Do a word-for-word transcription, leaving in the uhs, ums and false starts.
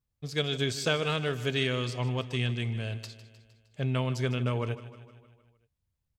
was going to do seven hundred videos on what the ending meant, and no one's going to know what it